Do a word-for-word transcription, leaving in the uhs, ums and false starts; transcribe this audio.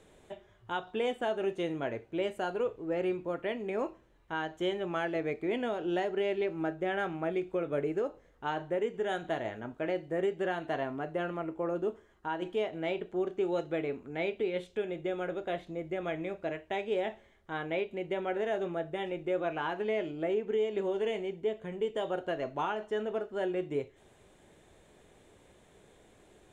ಆ ಪ್ಲೇಸ್ ಆದರೂ ಚೇಂಜ್ ಮಾಡಿ, ಪ್ಲೇಸ್ ಆದರೂ ವೆರಿ ಇಂಪಾರ್ಟೆಂಟ್, ನೀವು ಚೇಂಜ್ ಮಾಡಲೇಬೇಕು. ಇನ್ನು ಲೈಬ್ರರಿಯಲ್ಲಿ ಮಧ್ಯಾಹ್ನ ಮಲಿಕೊಳ್ಬೇಡಿ, ಇದು ಆ ದರಿದ್ರ ಅಂತಾರೆ, ನಮ್ಮ ಕಡೆ ದರಿದ್ರ ಅಂತಾರೆ ಮಧ್ಯಾಹ್ನ ಮಲ್ಕೊಳ್ಳೋದು. ಅದಕ್ಕೆ ನೈಟ್ ಪೂರ್ತಿ ಓದಬೇಡಿ, ನೈಟು ಎಷ್ಟು ನಿದ್ದೆ ಮಾಡಬೇಕು ಅಷ್ಟು ನಿದ್ದೆ ಮಾಡಿ. ನೀವು ಕರೆಕ್ಟಾಗಿ ನೈಟ್ ನಿದ್ದೆ ಮಾಡಿದ್ರೆ ಅದು ಮಧ್ಯಾಹ್ನ ನಿದ್ದೆ ಬರಲ್ಲ. ಆಗಲೇ ಲೈಬ್ರರಿಯಲ್ಲಿ ಹೋದರೆ ನಿದ್ದೆ ಖಂಡಿತ ಬರ್ತದೆ, ಭಾಳ ಚೆಂದ ಬರ್ತದೆ ಅಲ್ಲಿ ನಿದ್ದೆ.